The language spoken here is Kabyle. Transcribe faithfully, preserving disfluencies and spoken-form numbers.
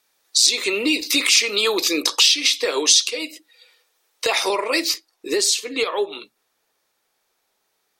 Zik-nni d tikci n yiwet n teqcict tahuskayt taḥuṛṛit d asfel iɛum.